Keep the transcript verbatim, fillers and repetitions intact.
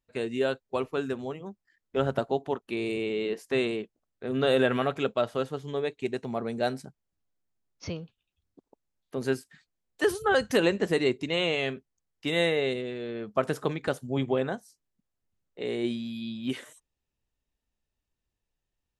que diga cuál fue el demonio que los atacó porque este, un- el hermano que le pasó eso a su novia quiere tomar venganza. Sí. Entonces, es una excelente serie. Tiene, tiene partes cómicas muy buenas. eh, y